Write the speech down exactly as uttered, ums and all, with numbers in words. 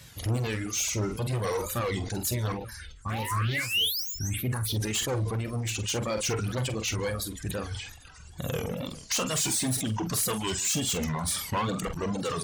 Gminy już podjęła uchwałę intensywną o zamiadzie likwidacji tej szkoły, bo nie wiem jeszcze trzeba, czy, dlaczego trzeba ją zlikwidować? Przede wszystkim z kilku podstawowych przyczyn. No, mamy problemy do